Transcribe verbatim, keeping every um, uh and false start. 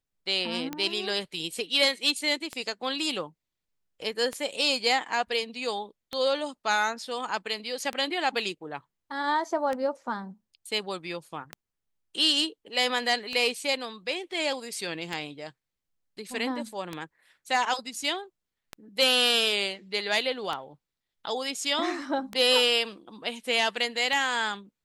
de, de Lilo Ah, y Stitch. Se- Y, de- y se identifica con Lilo. Entonces ella aprendió todos los pasos, aprendió, se aprendió la película, ah, se volvió fan. se volvió fan. Y le mandan, le hicieron veinte audiciones a ella, diferentes Ajá. formas. O sea, audición de, del baile luau, audición de este, aprender a